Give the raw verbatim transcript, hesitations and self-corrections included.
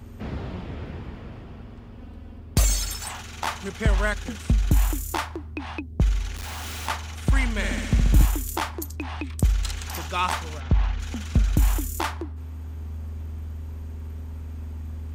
Repair Records. Free man. The gospel rap.